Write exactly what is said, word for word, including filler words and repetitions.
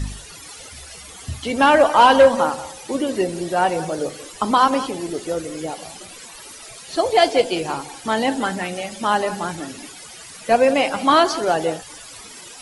ဒီမှာတော့အားလုံးဟာပုထုဇဉ်လူသားတွေမဟုတ်လို့အမှားမရှိဘူးလို့ပြောလို့မရပါဘူးဆုံးဖြတ်ချက်တွေဟာမှန်လဲမှန်နိုင်တယ်မှားလဲမှားနိုင်တယ်ဒါပေမဲ့အမှားဆိုတာလဲ